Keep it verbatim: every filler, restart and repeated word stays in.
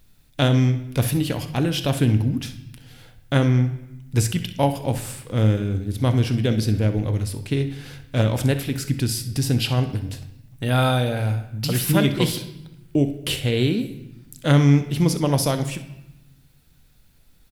Ähm, da finde ich auch alle Staffeln gut. Ähm, das gibt auch auf, äh, jetzt machen wir schon wieder ein bisschen Werbung, aber das ist okay, äh, auf Netflix gibt es Disenchantment. Ja, ja. Die ich fand ich okay. Ähm, ich muss immer noch sagen,